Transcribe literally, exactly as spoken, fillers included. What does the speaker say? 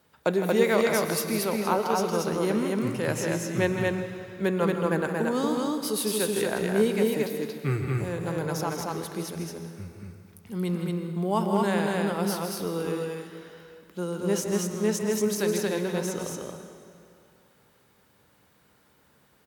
Og det virker jo, altså vi spiser jo aldrig sådan noget derhjemme, hjemme, kan jeg sige. Men, men, men når, når man er ude, så synes jeg, det er mega fedt, mm-hmm. øh, når man er sammen sammen og spiser spiserne. Mm-hmm. Min, min mor, hun er, hun er også, også blevet, øh, blevet næsten, næsten, næsten fuldstændig plantebaseret.